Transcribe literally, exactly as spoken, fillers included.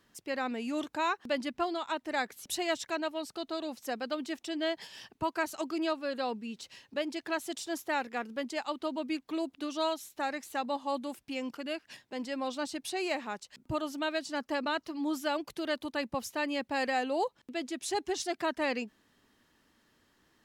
Wspieramy Jurka, będzie pełno atrakcji, przejażdżka na wąskotorówce, będą dziewczyny pokaz ogniowy robić, będzie klasyczny Stargard, będzie Automobil Klub, dużo starych samochodów pięknych, będzie można się przejechać, porozmawiać na temat muzeum, które tutaj powstanie P R L u, będzie przepyszny catering.